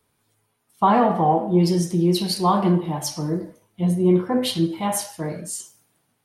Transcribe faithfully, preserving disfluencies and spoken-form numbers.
FileVault uses the user's login password as the encryption passphrase.